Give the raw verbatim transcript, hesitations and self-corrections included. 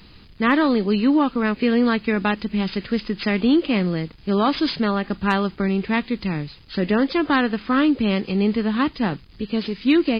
Not only will you walk around feeling like you're about to pass a twisted sardine can lid, you'll also smell like a pile of burning tractor tires. So don't jump out of the frying pan and into the hot tub, because if you get